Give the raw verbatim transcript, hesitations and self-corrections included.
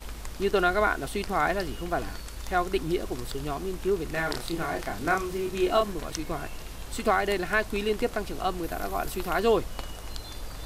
Như tôi nói các bạn là suy thoái là gì? Không phải là theo cái định nghĩa của một số nhóm nghiên cứu ở Việt Nam là suy thoái cả năm giê đê pê âm rồi gọi suy thoái. Suy thoái đây là hai quý liên tiếp tăng trưởng âm người ta đã gọi là suy thoái rồi.